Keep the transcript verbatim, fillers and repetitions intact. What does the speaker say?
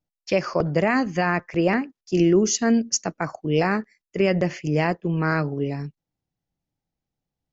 και χοντρά δάκρυα κυλούσαν στα παχουλά τριανταφυλλιά του μάγουλα.